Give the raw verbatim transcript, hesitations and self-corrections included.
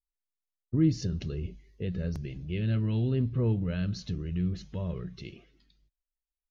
Recently, it has been given a role in programs to reduce poverty.